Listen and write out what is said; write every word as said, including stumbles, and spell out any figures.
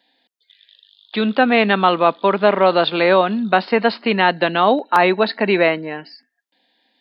Juntament amb el vapor de Rodes León va ser destinat de nou a aigües caribenyes.